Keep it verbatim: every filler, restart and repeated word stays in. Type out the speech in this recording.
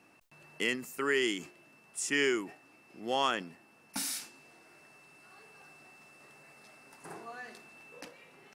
In three, two, one.